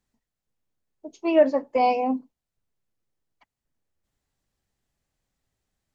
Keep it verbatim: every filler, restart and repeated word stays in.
कुछ भी कर सकते हैं ये।